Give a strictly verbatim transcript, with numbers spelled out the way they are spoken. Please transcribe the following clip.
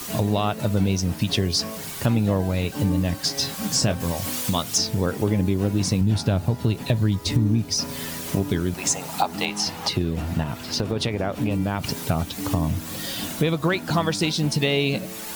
a lot of amazing features coming your way in the next several months. We're, we're going to be releasing new stuff. Hopefully every two weeks we'll be releasing updates to Mappd. So go check it out. Again, mappd dot com. We have a great conversation today